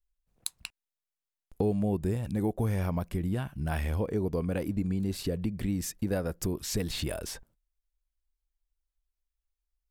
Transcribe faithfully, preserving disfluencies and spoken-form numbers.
Ũmũthĩ nĩ gũkũheha makĩria na heho ĩgũthomera ithimi-inĩ cia degrees ithathatũ Celsius.